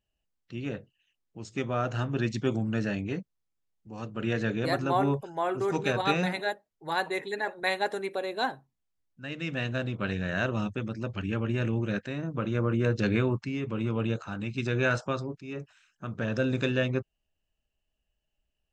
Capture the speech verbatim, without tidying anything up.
ठीक है। उसके बाद हम रिज पे घूमने जाएंगे। बहुत बढ़िया जगह है, यार मतलब मॉल वो मॉल उसको रोड पे कहते वहां हैं। महंगा, वहां देख लेना महंगा तो नहीं पड़ेगा। नहीं नहीं, महंगा नहीं पड़ेगा यार, वहाँ पे मतलब बढ़िया बढ़िया लोग रहते हैं, बढ़िया बढ़िया जगह होती है, बढ़िया बढ़िया खाने की जगह आसपास होती है। हम पैदल निकल जाएंगे।